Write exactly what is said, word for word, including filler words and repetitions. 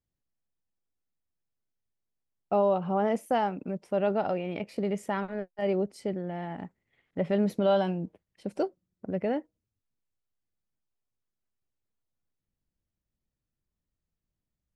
اه، هو انا لسه متفرجه، او يعني اكشلي لسه عامله ريواتش ال- لفيلم اسمه لا لاند. شفته قبل كده؟